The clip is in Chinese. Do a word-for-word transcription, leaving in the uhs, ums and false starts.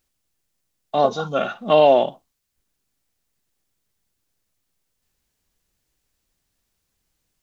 哦，真的哦，